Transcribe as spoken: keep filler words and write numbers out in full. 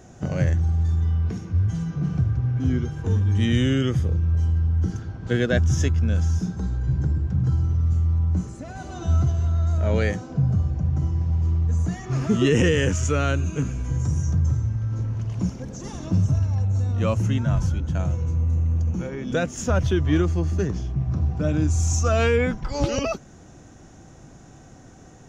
Oh yeah. Beautiful, dude. Beautiful. Look at that sickness. Oh yeah. Yeah, son. You're free now, sweet child. That's such a beautiful fish. That is so cool.